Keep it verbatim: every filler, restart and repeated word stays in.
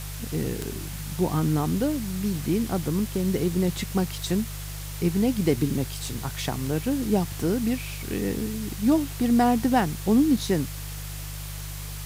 e, bu anlamda bildiğin adamın kendi evine çıkmak için, evine gidebilmek için akşamları yaptığı bir e, yol, bir merdiven. Onun için